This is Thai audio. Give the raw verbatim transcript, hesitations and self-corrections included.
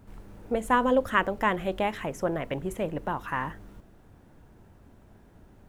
ไม่ทราบว่าลูกค้าต้องการให้แก้ไขส่วนไหนเป็นพิเศษหรือเปล่าคะ